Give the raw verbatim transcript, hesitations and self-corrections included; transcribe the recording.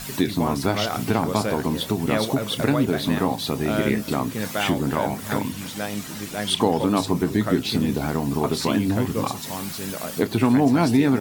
Det som var värst drabbat av de stora skogsbränder som rasade i Grekland tjugo arton. Skadorna på bebyggelsen i det här området var enorma. Eftersom många lever